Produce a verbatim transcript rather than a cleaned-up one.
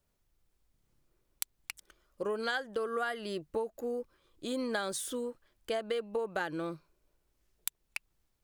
Ronaldo lwali poku i nansuk kebe bo bano.